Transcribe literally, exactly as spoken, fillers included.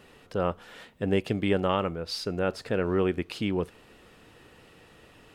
uh, and they can be anonymous, and that's kind of really the key with